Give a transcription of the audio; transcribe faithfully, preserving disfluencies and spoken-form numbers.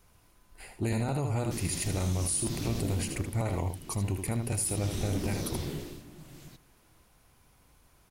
Leonardo haltis ĉe la malsupro de la ŝtuparo, kondukanta se la ferdeko.